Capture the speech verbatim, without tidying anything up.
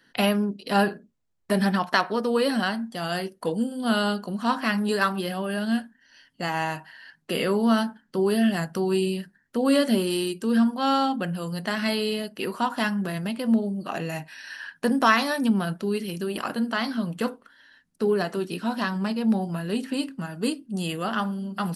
Em ờ, tình hình học tập của tôi á hả? Trời ơi, cũng ờ, cũng khó khăn như ông vậy thôi đó á. Là kiểu ờ, tôi á là tôi tôi á thì tôi không có bình thường người ta hay kiểu khó khăn về mấy cái môn gọi là tính toán á, nhưng mà tôi thì tôi giỏi tính toán hơn chút. Tôi là tôi chỉ khó khăn mấy cái môn mà lý thuyết mà viết nhiều á ông ông